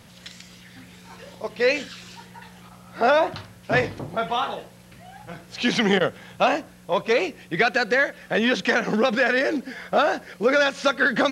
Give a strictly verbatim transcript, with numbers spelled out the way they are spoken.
Okay. Huh? Hey, my bottle. Excuse me here. Huh? Okay, you got that there? And you just kind of rub that in? Huh? Look at that sucker come.